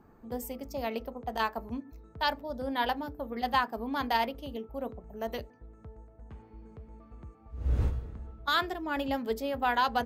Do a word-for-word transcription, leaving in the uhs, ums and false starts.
சிகிச்சை அளிக்கப்பட்டதாகவும் தற்போது நலமாக உள்ளதாகவும் அந்த அறிக்கையில் கூறப்பட்டுள்ளது. ஆந்திர மாநிலம் விஜயவாடா